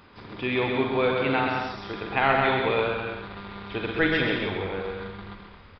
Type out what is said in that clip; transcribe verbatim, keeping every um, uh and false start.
Do your good work in us through the power of your word, through the preaching of your word.